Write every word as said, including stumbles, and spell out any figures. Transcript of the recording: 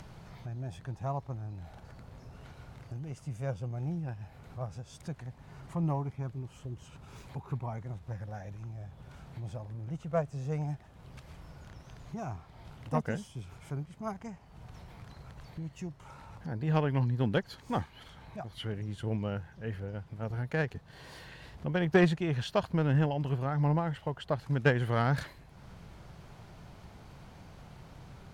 mij mensen kunt helpen en de meest diverse manieren waar ze stukken voor nodig hebben of soms ook gebruiken als begeleiding uh, om er zelf een liedje bij te zingen. Ja, dat okay. is dus filmpjes maken, YouTube. Ja, die had ik nog niet ontdekt. Nou, ja. Dat is weer iets om uh, even naar te gaan kijken. Dan ben ik deze keer gestart met een heel andere vraag, maar normaal gesproken start ik met deze vraag.